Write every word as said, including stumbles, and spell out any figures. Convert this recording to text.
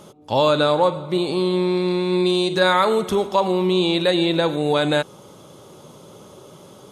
قال رب إني دعوت قومي ليلا ونهارا